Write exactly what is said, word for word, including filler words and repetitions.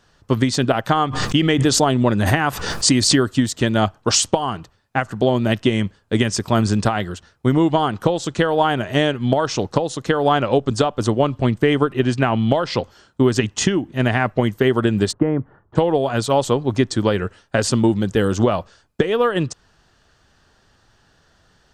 But V S I N dot com, he made this line one and a half. See if Syracuse can uh, respond after blowing that game against the Clemson Tigers. We move on. Coastal Carolina and Marshall. Coastal Carolina opens up as a one-point favorite. It is now Marshall, who is a two and a half point favorite in this game. Total, as also we'll get to later, has some movement there as well. Baylor and